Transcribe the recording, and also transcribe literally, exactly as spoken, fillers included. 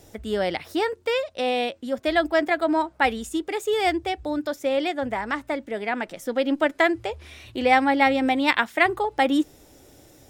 de la gente eh, y usted lo encuentra como parisipresidente punto c l, donde además está el programa que es súper importante, y le damos la bienvenida a Franco Parisi.